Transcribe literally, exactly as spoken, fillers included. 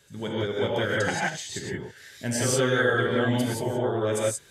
what, what, what they're attached to. And so there are moments before where let's